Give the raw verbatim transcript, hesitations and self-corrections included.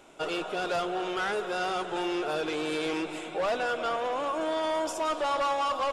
أولئك لهم عذاب أليم ولمن صبر وغفر